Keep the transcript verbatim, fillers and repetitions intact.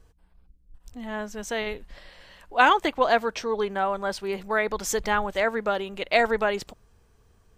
Yeah, I was gonna say, I don't think we'll ever truly know unless we we're able to sit down with everybody and get everybody's